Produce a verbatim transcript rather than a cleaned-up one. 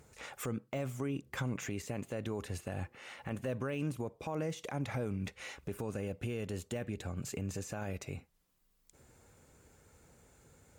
From every country sent their daughters there, and their brains were polished and honed before they appeared as debutantes in society.